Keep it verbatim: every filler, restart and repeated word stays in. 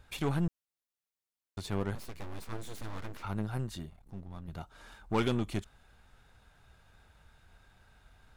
필요한 제어를 했을 경우에 선수 생활은 가능한지 궁금합니다. 월간 루키의